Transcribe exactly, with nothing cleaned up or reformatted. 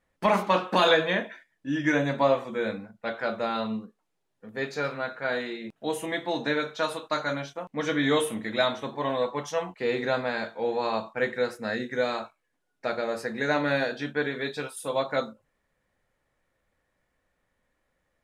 Подпалење и играње Battlefield еден. Така да вечерна кај осум и пол девет часот, така нешто. Може би и осум, ќе гледам што порано да почнам. Ќе играме ова прекрасна игра. Така да се гледаме джипери вечер со вака